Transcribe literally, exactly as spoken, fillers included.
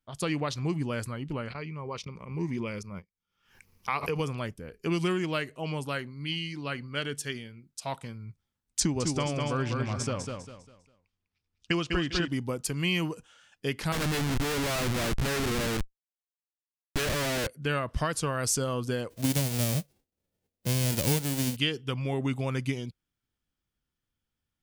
I saw you watching a movie last night. You'd be like, how you know watching a movie last night? I, it wasn't like that. It was literally like almost like me like meditating, talking to a, to stone, a stone version, version of myself. Of myself. It was pretty it was trippy, pretty... but to me, it, it kind of made me realize like, hey, like, there are there are parts of ourselves that we don't know, and the older we get, the more we're going to get into.